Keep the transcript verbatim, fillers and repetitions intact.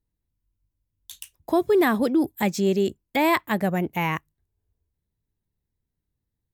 Kofuna huɗu a jere ɗaya a gaban ɗaya.